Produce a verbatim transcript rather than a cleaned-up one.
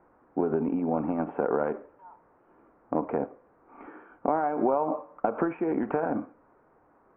with an E one handset, right? Okay. All right, well, I appreciate your time.